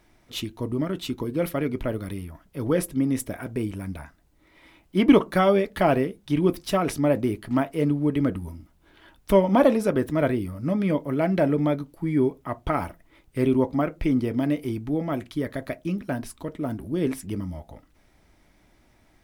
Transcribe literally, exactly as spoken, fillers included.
chiko dwe mar ochiko higa aluf ariyo gi piero ariyo e Westminster Abbey, London. Ibiro kawe kare gi Ruoth Charles mar adek ma en wuode maduong'. Tho mar Elizabeth mar ariyo nomiyo oland ndalo mag kuyo apar e riwruok mar pinje mane ei bwo Malkia kaka England, Scotland, Wales gi mamoko.